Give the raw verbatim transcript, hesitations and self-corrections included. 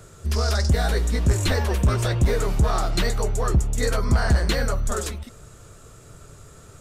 But I gotta get the paper first. I get a vibe, make her work, get a mind and a purse.